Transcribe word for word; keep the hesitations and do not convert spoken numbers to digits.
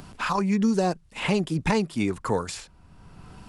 How you do that hanky-panky, of course.